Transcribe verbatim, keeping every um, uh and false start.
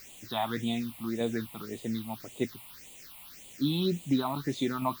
ya venían incluidas dentro de ese mismo paquete. Y digamos que si uno no